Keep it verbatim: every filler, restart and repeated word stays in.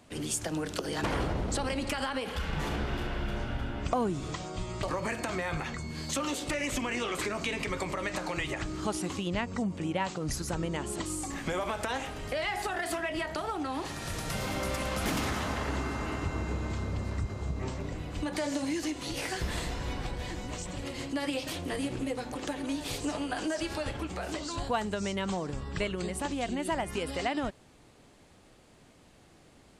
Billy está muerto de hambre. ¡Sobre mi cadáver! Hoy. Roberta me ama. Son usted y su marido los que no quieren que me comprometa con ella. Josefina cumplirá con sus amenazas. ¿Me va a matar? Eso resolvería todo, ¿no? Maté al novio de mi hija. Nadie, nadie me va a culpar a mí. No, na, nadie puede culparme, no. Cuando me enamoro, de lunes a viernes a las diez de la noche.